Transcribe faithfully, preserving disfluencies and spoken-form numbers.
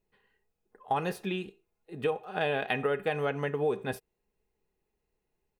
honestly जो Android का environment वो इतना